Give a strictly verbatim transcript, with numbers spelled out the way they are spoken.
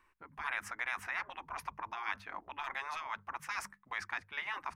париться, греться. Я буду просто продавать ее, буду организовывать процесс, как бы искать клиентов.